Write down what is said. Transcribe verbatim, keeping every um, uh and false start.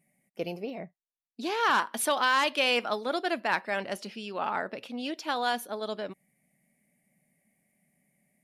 getting to be here. Yeah. So I gave a little bit of background as to who you are, but can you tell us a little bit more